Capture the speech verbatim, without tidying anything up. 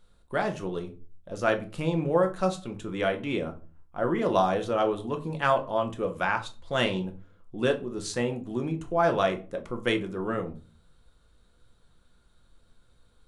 Gradually, as I became more accustomed to the idea, I realized that I was looking out onto a vast plain lit with the same gloomy twilight that pervaded the room.